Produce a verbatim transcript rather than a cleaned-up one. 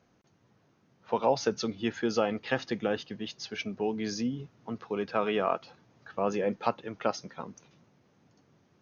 Voraussetzung hierfür sei ein Kräftegleichgewicht zwischen Bourgeoisie und Proletariat, quasi ein Patt im Klassenkampf.